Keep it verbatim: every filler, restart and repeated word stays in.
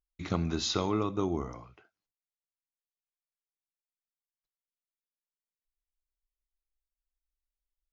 become the soul of the world.